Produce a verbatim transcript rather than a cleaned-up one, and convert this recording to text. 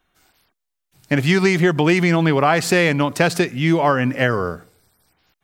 And if you leave here believing only what I say and don't test it, you are in error.